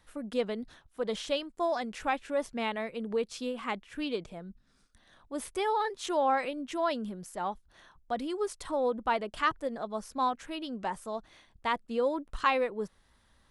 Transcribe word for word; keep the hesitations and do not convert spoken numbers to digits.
forgiven for the shameful and treacherous manner in which he had treated him, was still on shore enjoying himself, but he was told by the captain of a small trading vessel that the old pirate was